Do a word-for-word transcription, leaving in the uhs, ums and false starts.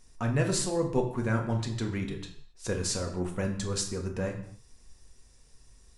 "I never saw a book without wanting to read it," said a cerebral friend to us the other day.